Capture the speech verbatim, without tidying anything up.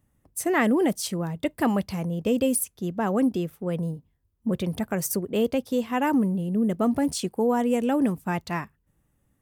suna nuna cewa dukkan mutane daidai suke ba wanda ya fi wani. Mutuntakar su ɗaya take, haramun ne nuna bambanci ko wariyar launin fata.